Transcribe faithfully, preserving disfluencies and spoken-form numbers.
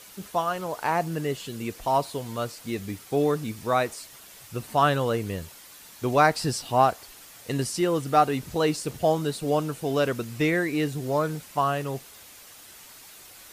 the final admonition the apostle must give before he writes the final amen. The wax is hot, and the seal is about to be placed upon this wonderful letter, but there is one final